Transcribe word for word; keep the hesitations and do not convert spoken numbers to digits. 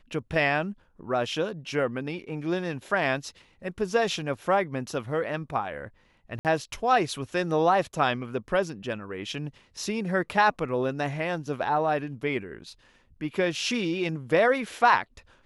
Japan, Russia, Germany, England, and France in possession of fragments of her empire, and has twice within the lifetime of the present generation seen her capital in the hands of Allied invaders, because she, in very fact,